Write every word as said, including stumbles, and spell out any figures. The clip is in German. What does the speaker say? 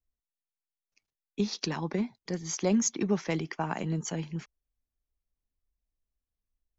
Ich glaube, dass es längst überfällig war, einen solchen